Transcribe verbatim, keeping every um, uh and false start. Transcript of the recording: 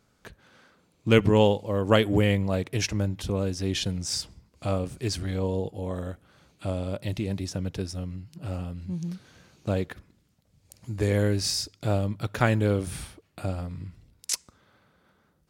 liberal or right-wing like instrumentalizations of Israel or uh, anti-anti-Semitism. Um, mm-hmm. Like there's um, a kind of um,